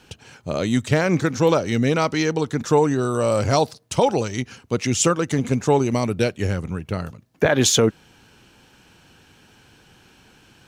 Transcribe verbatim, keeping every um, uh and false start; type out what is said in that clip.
Uh, you can control that. You may not be able to control your uh, health totally, but you certainly can control the amount of debt you have in retirement. That is so